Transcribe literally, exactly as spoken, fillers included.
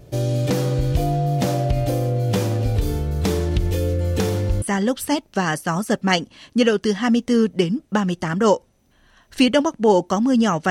Ra lốc sét và gió giật mạnh, nhiệt độ từ hai mươi tư đến ba mươi tám độ. Phía Đông Bắc Bộ có mưa nhỏ và